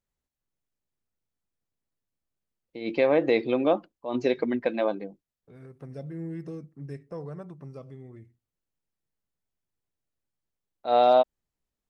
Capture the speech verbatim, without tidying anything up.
ठीक है भाई, देख लूंगा। कौन सी रिकमेंड करने वाले हो? अ, पंजाबी मूवी तो देखता होगा ना तू, पंजाबी मूवी?